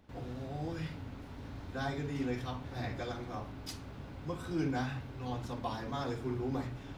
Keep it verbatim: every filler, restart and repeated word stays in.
โอ้ยได้ก็ดีเลยครับแหมกำลังแบบเมื่อคืนนะนอนสบายมากเลยคุณรู้ไหม